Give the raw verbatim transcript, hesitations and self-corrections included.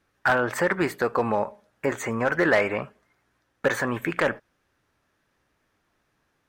Al ser visto como "el Señor del Aire", personifica el